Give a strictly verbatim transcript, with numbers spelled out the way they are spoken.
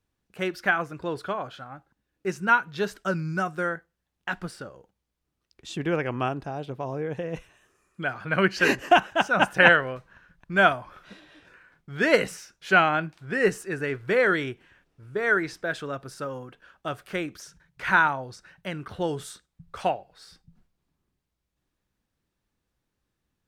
Capes, Cows, and Close Calls, Sean. It's not just another episode. Should we do like a montage of all your hair? No, no, we shouldn't. Sounds terrible. No. This, Sean, this is a very, very special episode of Capes, Cows, and Close Calls.